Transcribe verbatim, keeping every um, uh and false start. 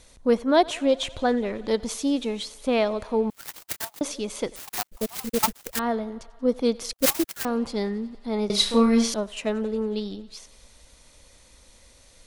With much rich plunder the besiegers sailed home. Odysseus sits on the island, with its great fountain and its forest of trembling leaves.